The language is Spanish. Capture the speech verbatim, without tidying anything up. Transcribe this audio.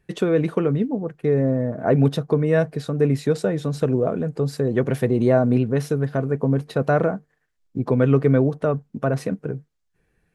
hecho, elijo lo mismo porque hay muchas comidas que son deliciosas y son saludables, entonces yo preferiría mil veces dejar de comer chatarra y comer lo que me gusta para siempre.